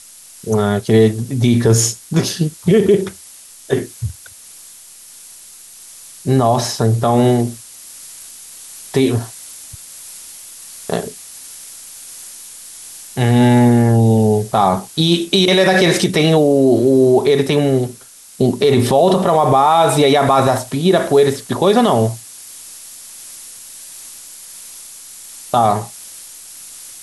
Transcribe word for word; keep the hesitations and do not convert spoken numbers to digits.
Ah, queria dicas. Nossa, então tem. Hum, tá. E, e ele é daqueles que tem o, o- ele tem um, um- ele volta pra uma base e aí a base aspira poeira, esse tipo de coisa ou não? Tá.